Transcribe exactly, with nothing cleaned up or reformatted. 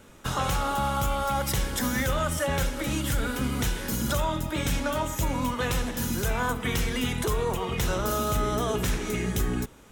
Heart to yourself, be true. Don't be no fool when love really don't love you.